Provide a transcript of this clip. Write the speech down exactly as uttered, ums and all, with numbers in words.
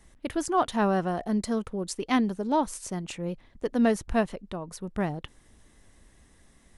It was not, however, until towards the end of the last century that the most perfect dogs were bred.